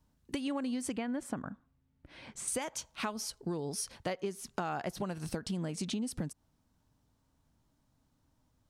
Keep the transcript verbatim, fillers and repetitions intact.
that you want to use again this summer. Set house rules. That is, uh, it's one of the thirteen lazy genius principles.